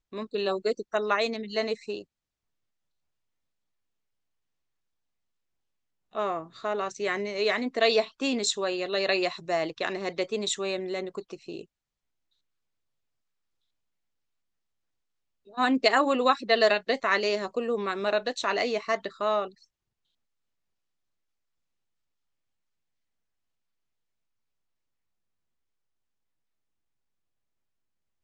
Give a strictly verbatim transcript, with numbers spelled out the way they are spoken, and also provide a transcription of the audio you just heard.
ممكن لو جيت تطلعيني من اللي انا فيه. اه خلاص، يعني يعني انت ريحتيني شوية، الله يريح بالك، يعني هدتيني شوية من اللي انا كنت فيه. هو انت اول واحدة اللي رديت عليها، كلهم ما ما ردتش على اي حد خالص.